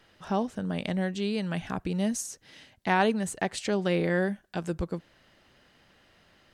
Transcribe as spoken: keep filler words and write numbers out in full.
health and my energy and my happiness, adding this extra layer of the Book of